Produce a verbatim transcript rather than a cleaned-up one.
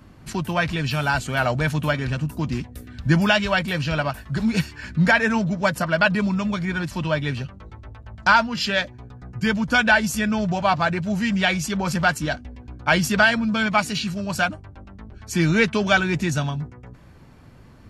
Photo Wyclef Jean là, alors, ben photo Wyclef Jean tout côté. De vous laguer Wyclef Jean là-bas. Regardez dans le groupe WhatsApp là, pas de mon nom qui mettre photo Wyclef Jean. Ah mon cher, de vous tant d'haïtiens non bon papa, de pour venir haïtien bon c'est parti. Haïtien pas moun bon passer chiffon comme ça non. C'est reto bral rete zaman.